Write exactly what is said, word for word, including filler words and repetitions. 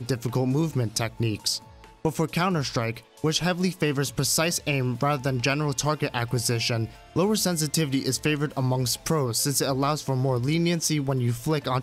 difficult movement techniques. But for Counter-Strike, which heavily favors precise aim rather than general target acquisition, lower sensitivity is favored amongst pros since it allows for more leniency when you flick on